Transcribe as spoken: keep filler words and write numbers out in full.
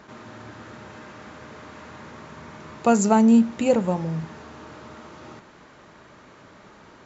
позвони первому